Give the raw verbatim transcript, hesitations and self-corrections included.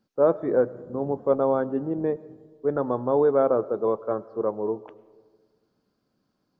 Safi ati “Ni umufana wanjye nyine, we na mama we barazaga bakansura mu rugo.